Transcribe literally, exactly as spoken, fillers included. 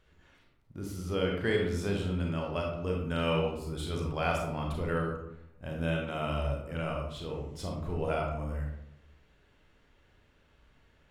This is a creative decision, and they'll let Liv know so that she doesn't blast them on Twitter, and then uh, you know she'll something cool will happen with her.